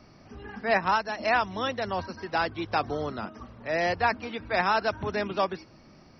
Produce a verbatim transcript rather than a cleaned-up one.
Ferrada é a mãe da nossa cidade de Itabuna. É, daqui de Ferrada podemos observar